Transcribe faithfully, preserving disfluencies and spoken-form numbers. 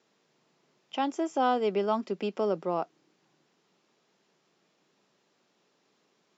chances are they belong to people abroad